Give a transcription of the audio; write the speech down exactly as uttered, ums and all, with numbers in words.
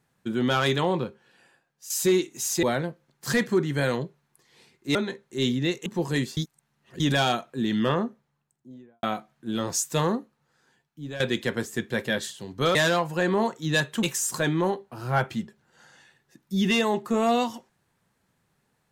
de Maryland. C'est très polyvalent et, et il est pour réussir. Il a les mains, il a l'instinct, il a des capacités de plaquage qui sont bonnes. Et alors vraiment, il a tout extrêmement rapide. Il est encore